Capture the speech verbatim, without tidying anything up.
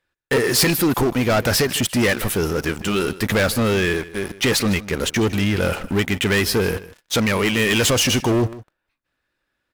øh, selvfede komikere, der selv synes, de er alt for fede. Og det, du ved, det kan være sådan noget øh, Jeselnik, eller Stuart Lee, eller Ricky Gervais, øh, som jeg jo eller så synes er gode.